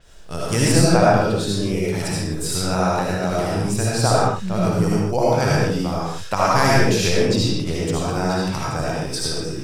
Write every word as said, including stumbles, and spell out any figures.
呃，延伸版本就是你也开着你的车啊，带到阳明山上，到有光害的地方，打开一个全景天窗，让它卡在你的车子里。